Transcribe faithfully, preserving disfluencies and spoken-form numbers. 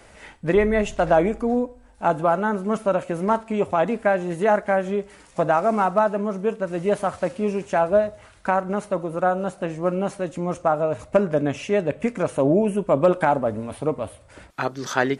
درې میاشتې تداوي کوو، ځوانان زموږ سره خدمت کوي، خواري کاږي، زیار کاږي، خو د هغه مابعده موږ بیرته د دې سخته کېږو چې هغه کار نشته، ګزران نشته، ژوند نشته چې موږ په هغه خپل د نشې د فکره څه ووځو، په بل کار باندې مصروفه سو. عبدالخالق